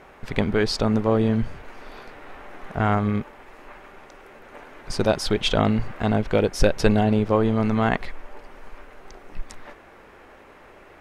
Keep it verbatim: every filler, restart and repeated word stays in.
significant boost on the volume. Um, so that's switched on, and I've got it set to ninety volume on the mic.